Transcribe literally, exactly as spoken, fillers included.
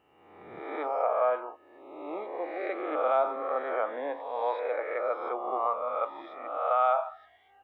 Caralho. Muito muito equilibrado no planejamento. Nossa, era que era seu comandante a possibilitar.